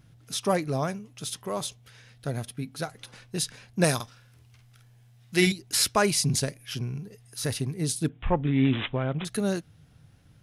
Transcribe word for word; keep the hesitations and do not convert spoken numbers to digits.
a straight line just across. Don't have to be exact. This now, the spacing section setting is the probably easiest way. I'm just going to